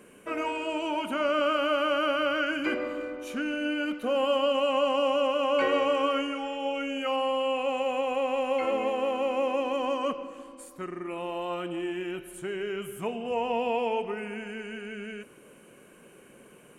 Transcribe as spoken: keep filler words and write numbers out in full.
Страницы злобы.